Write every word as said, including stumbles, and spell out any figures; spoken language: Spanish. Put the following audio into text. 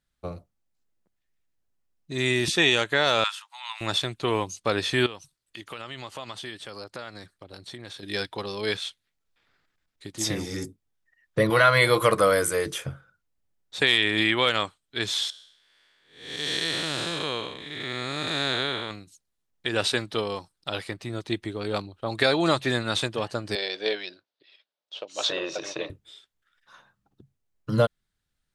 Ah, Y sí, acá supongo un acento parecido y con la misma fama así de charlatanes para el cine sería el cordobés, que tiene un... sí, tengo un amigo cordobés, de hecho. Sí, y bueno, es el acento argentino típico, digamos. Aunque algunos tienen un acento bastante débil, son Sí, sí, sí. básicamente argentinos. No,